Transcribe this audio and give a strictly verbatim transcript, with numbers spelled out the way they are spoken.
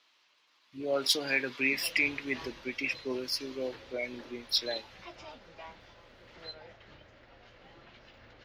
He also had a brief stint with the British progressive rock band Queensrÿche.